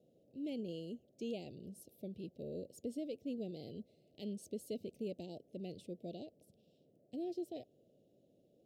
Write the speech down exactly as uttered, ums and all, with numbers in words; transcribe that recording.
many D Ms from people, specifically women, and specifically about the menstrual products. And I was just like,